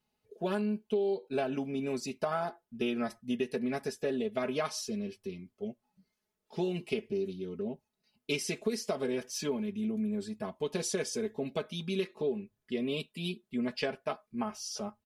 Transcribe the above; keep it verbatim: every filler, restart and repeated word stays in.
quanto la luminosità di, una, di determinate stelle variasse nel tempo, con che periodo, e se questa variazione di luminosità potesse essere compatibile con pianeti di una certa massa.